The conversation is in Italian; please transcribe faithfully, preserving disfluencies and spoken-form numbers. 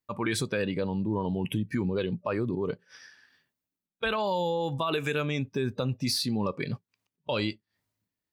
la poliesoterica non durano molto di più, magari un paio d'ore, però vale veramente tantissimo la pena. Poi